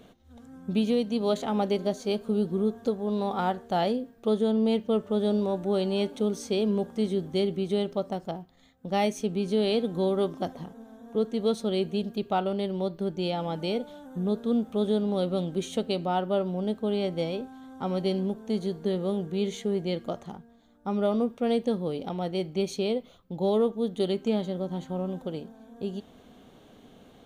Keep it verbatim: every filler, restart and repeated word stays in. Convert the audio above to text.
বিজয় দিবস আমাদের কাছে খুবই গুরুত্বপূর্ণ, আর তাই প্রজন্মের পর প্রজন্ম বয়ে নিয়ে চলছে মুক্তিযুদ্ধের বিজয়ের পতাকা, গাইছে বিজয়ের গৌরব গাথা। প্রতি বছর এই দিনটি পালনের মধ্য দিয়ে আমাদের নতুন প্রজন্ম এবং বিশ্বকে বারবার মনে করিয়ে দেয় আমাদের মুক্তিযুদ্ধ এবং বীর শহীদের কথা। আমরা অনুপ্রাণিত হই, আমাদের দেশের গৌরব উজ্জ্বল ইতিহাসের কথা স্মরণ করে এগিয়ে